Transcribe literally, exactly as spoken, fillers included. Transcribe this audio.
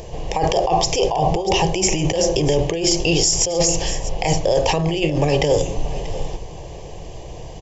but the honesty of both parties' leaders in the breach serves as a timely reminder.